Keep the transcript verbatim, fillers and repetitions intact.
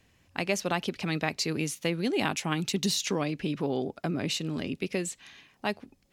I guess what I keep coming back to is they really are trying to destroy people emotionally because, like,